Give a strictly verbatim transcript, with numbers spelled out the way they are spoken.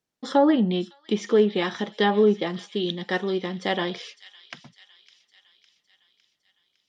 Diolch o oleuni disgleiriach ar draflwyddiant dyn ac ar lwyddiant eraill.